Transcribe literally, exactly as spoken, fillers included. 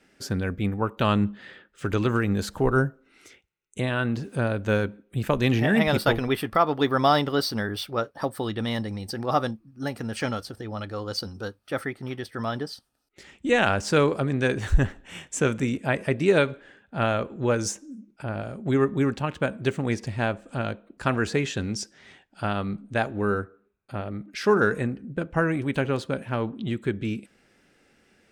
and they're being worked on for delivering this quarter. And uh, the he felt the engineering Hang on people, a second. We should probably remind listeners what helpfully demanding means. And we'll have a link in the show notes if they want to go listen. But Jeffrey, can you just remind us? Yeah. So, I mean, the so the idea uh, was uh, we were we were talked about different ways to have uh, conversations um, that were um, shorter. And but part of it, we talked also about how you could be